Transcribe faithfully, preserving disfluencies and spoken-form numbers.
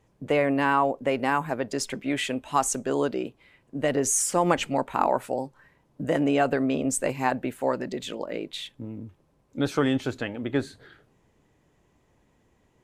they're now, they now have a distribution possibility that is so much more powerful than the other means they had before the digital age. Mm. That's really interesting, because